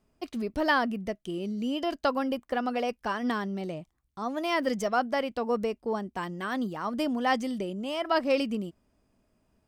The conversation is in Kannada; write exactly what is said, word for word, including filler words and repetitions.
ಪ್ರಾಜೆಕ್ಟ್ ವಿಫಲ ಆಗಿದ್ದಕ್ಕೆ ಲೀಡರ್ ತಗೊಂಡಿದ್ ಕ್ರಮಗಳೇ ಕಾರಣ ಅಂದ್ಮೇಲೆ ಅವ್ನೇ ಅದ್ರ ಜವಾಬ್ದಾರಿ ತಗೋಬೇಕು ಅಂತ ನಾನ್ ಯಾವ್ದೇ ಮುಲಾಜಿಲ್ದೇ ನೇರ್ವಾಗ್ ಹೇಳಿದೀನಿ.